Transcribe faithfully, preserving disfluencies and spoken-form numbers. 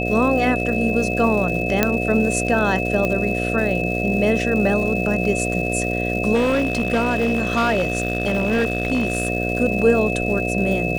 Long after he was gone, down from the sky fell the refrain, in measure mellowed by distance. Glory to God in the highest, and on earth peace, goodwill towards men.